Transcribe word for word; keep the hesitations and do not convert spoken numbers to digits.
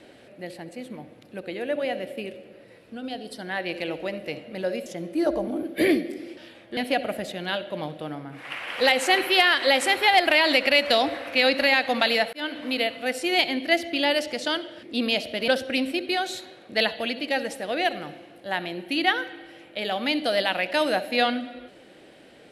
del sanchismo. Lo que yo le voy a decir no me ha dicho nadie que lo cuente, me lo dice sentido común, la esencia profesional como autónoma. La esencia, la esencia del Real Decreto que hoy trae a convalidación, mire, reside en tres pilares que son, y mi experiencia, los principios de las políticas de este Gobierno: la mentira, el aumento de la recaudación